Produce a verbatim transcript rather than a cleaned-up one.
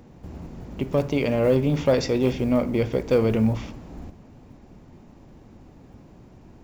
departing and arriving flight schedules will not be affected by the move